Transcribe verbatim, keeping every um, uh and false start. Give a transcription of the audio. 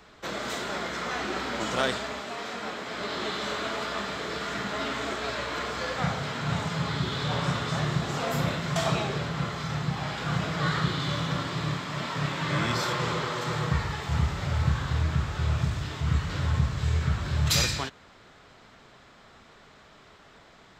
Contrai. Isso. Agora expande.